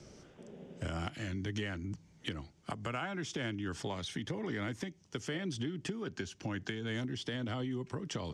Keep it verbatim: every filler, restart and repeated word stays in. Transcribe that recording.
Uh, and again, you know, uh, but I understand your philosophy totally, and I think the fans do too at this point. They they understand how you approach all